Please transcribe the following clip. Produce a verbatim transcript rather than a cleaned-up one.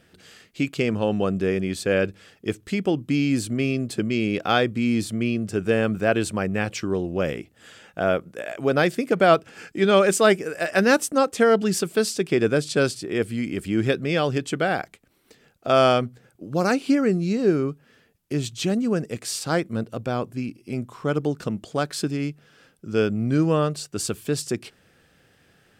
He came home one day and he said, "If people bees mean to me, I bees mean to them. That is my natural way." Uh, when I think about, you know, it's like, and that's not terribly sophisticated. That's just, if you if you hit me, I'll hit you back. Um, what I hear in you is genuine excitement about the incredible complexity, the nuance, the sophistication.